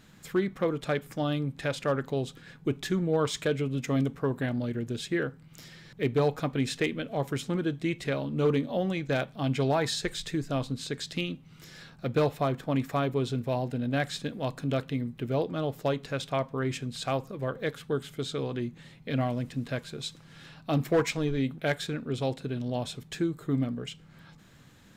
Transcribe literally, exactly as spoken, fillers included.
three prototype flying test articles, with two more scheduled to join the program later this year. A Bell Company statement offers limited detail, noting only that on July sixth, two thousand sixteen, a Bell five twenty-five was involved in an accident while conducting developmental flight test operations south of our X-Works facility in Arlington, Texas. Unfortunately, the accident resulted in the loss of two crew members.